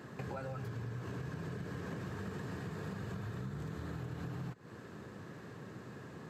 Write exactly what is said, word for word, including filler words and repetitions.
qua luôn.